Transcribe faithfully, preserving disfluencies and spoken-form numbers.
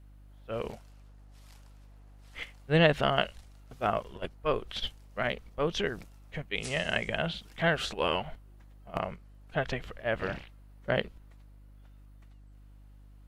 So then I thought about like boats, right? Boats are convenient, I guess. Kind of slow. Um, kind of take forever, right?